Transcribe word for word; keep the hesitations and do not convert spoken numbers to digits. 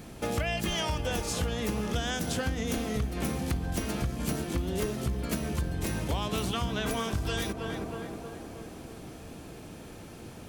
Baby on that streamline train. Well, there's only one thing.